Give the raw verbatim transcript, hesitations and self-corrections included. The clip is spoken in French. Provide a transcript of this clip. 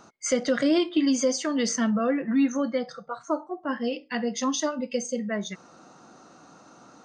Cette réutilisation de symboles lui vaut d'être parfois comparé avec Jean-Charles de Castelbajac.